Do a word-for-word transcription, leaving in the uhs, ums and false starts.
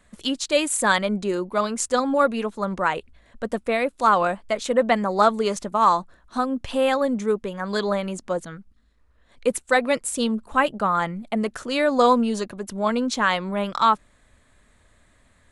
with each day's sun and dew growing still more beautiful and bright. But the fairy flower, that should have been the loveliest of all, hung pale and drooping on little Annie's bosom. Its fragrance seemed quite gone, and the clear, low music of its warning chime rang off